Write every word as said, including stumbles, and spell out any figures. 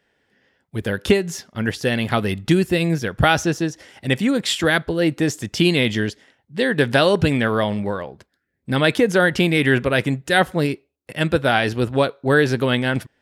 With our kids, understanding how they do things, their processes, and if you extrapolate this to teenagers, they're developing their own world. Now, my kids aren't teenagers, but I can definitely empathize with what, where is it going on.